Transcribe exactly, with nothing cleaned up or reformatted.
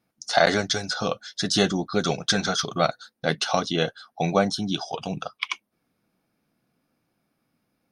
财政政策是借助各种政策手段来调节宏观经济活动的。